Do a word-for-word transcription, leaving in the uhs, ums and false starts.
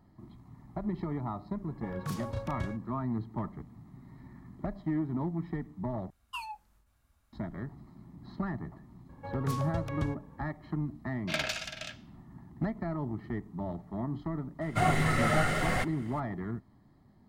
Let me show you how simple it is to get started drawing this portrait. Let's use an oval-shaped ball center, slanted, so that it has a little action angle. Make that oval-shaped ball form sort of egg-like, slightly wider.